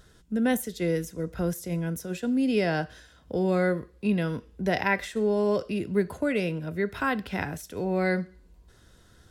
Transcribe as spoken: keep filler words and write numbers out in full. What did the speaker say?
the messages we're posting on social media, or, you know, the actual recording of your podcast, or